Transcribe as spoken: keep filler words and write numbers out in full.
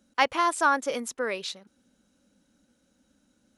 I pass on to inspiration.